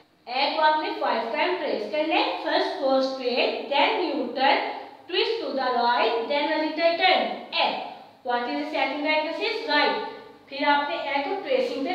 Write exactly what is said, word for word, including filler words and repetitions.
एक को आपने फाइव टाइम प्रेस करना है. First go straight, then U turn, twist to the right, then a little turn. F. What is the second right? This is right. फिर आपने ए को tracing पे